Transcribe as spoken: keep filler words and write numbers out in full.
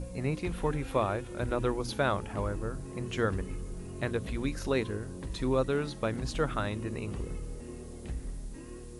In eighteen forty-five, another was found, however, in Germany, and a few weeks later, two others by Mister Hind in England.